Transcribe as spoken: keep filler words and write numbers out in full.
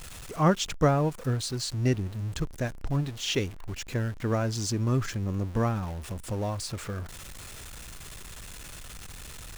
The arched brow of Ursus knitted and took that pointed shape which characterizes emotion on the brow of a philosopher.